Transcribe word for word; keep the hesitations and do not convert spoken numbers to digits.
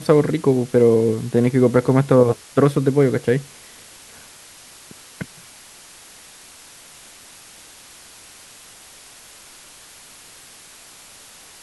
sabor rico, pero tenés que comprar como estos trozos de pollo, ¿cachai?